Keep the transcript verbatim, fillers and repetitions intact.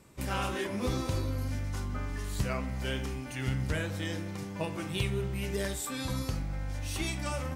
Collie moved, something to impress him, hoping he would be there soon. She got